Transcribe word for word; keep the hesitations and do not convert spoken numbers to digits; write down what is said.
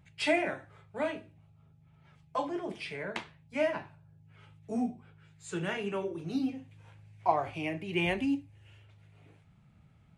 Chair, right. A little chair, yeah. Ooh, so now you know what we need. Our handy dandy